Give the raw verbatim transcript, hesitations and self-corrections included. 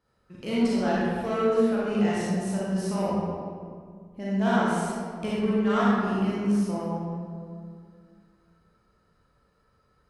Intellect flows from the essence of the soul, and thus it would not be in the soul.